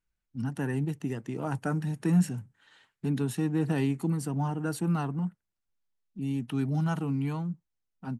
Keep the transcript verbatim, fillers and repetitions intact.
una tarea investigativa bastante extensa. Entonces, desde ahí comenzamos a relacionarnos y tuvimos una reunión